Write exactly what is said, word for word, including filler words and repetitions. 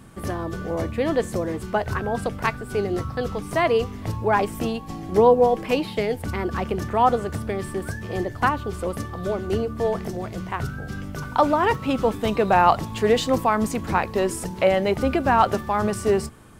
or adrenal disorders, but I'm also practicing in a clinical setting where I see real-world patients and I can draw those experiences in the classroom so it's more meaningful and more impactful. A lot of people think about traditional pharmacy practice and they think about the pharmacist